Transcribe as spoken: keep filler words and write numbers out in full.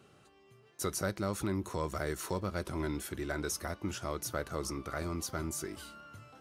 Zurzeit laufen in Chorwey Vorbereitungen für die Landesgartenschau zweitausenddreiundzwanzig.